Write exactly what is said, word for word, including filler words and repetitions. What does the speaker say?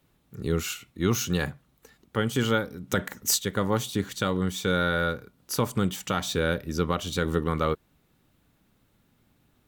Już, już nie. Powiem ci, że tak z ciekawości chciałbym się cofnąć w czasie i zobaczyć, jak wyglądały